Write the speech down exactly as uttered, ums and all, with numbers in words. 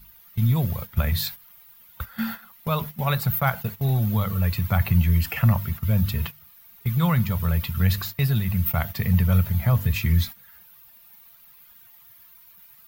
in your workplace? Well, while it's a fact that all work-related back injuries cannot be prevented, ignoring job-related risks is a leading factor in developing health issues